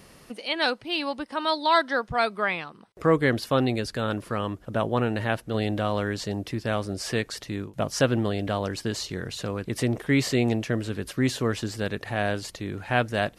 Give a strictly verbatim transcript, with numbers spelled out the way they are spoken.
N O P will become a larger program. The program's funding has gone from about one point five million dollars in two thousand six to about seven million dollars this year. So it's increasing in terms of its resources that it has to have that